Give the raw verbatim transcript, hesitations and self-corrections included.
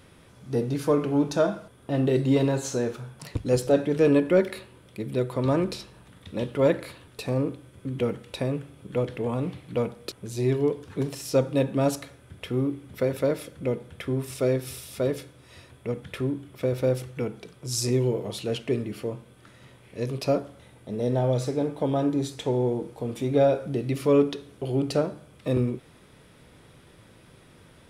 the default router, and the D N S server. Let's start with the network. Give the command network ten dot ten dot one dot zero with subnet mask two fifty-five dot two fifty-five dot two fifty-five dot zero or slash twenty-four. Enter. And then our second command is to configure the default router, and